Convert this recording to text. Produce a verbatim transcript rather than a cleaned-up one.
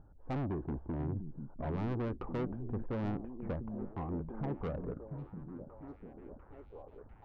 Some businessmen allow their clerks to fill out checks on the typewriter.